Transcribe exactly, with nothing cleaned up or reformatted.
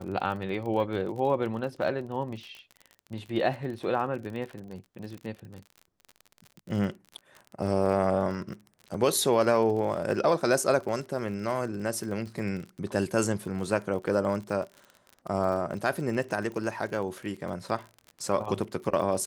لأ أعمل إيه؟ هو ب وهو بالمناسبة قال إن هو مش مش بيأهل سوق العمل بمية في المية بنسبة مية في المية. مم. آم، بص، هو لو الأول خليني أسألك، هو أنت من نوع الناس اللي ممكن بتلتزم في المذاكرة وكده؟ لو أنت آه، أنت عارف إن النت عليه كل حاجة وفري كمان، صح؟ سواء اه كتب تقرأها،